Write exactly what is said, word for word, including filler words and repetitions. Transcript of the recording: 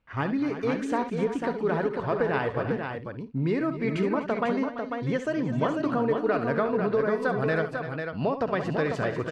हामीले एक साथ यतिका कुराहरू खपेर आए पनि मेरो भिडियोमा तपाईले यसरी मन दुखाउने कुरा लगाउनु हुँदो रहेछ भनेर भनेर म तपाईसित रिसाएको छु।